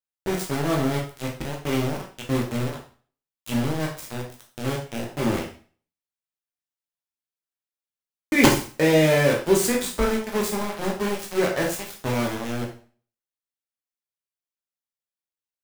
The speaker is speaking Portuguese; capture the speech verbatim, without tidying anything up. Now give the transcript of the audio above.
Aconteceu na noite de trinta e um de dezembro de mil novecentos e oitenta e oito. Cris, é, você disse para mim que você não conhecia essa história, né?